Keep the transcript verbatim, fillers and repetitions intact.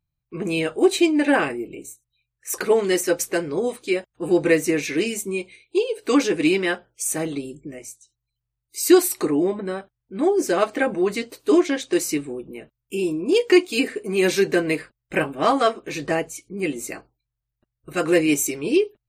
Мне очень нравились. Скромность в обстановке, в образе жизни и в то же время солидность. Все скромно, но завтра будет то же, что сегодня. И никаких неожиданных провалов ждать нельзя. Во главе семьи